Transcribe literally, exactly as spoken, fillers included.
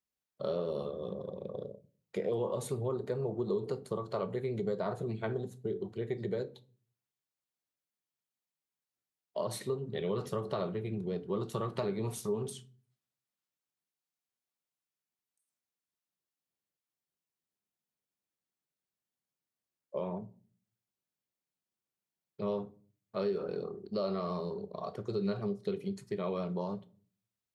آه ك- هو اصلا هو اللي كان موجود. لو انت اتفرجت على بريكنج باد، عارف المحامي اللي في بريكنج باد اصلا؟ يعني ولا اتفرجت على بريكنج باد ولا اتفرجت على جيم اوف ثرونز؟ اه اه ايوه ايوه، لا انا اعتقد ان احنا مختلفين كتير قوي عن بعض.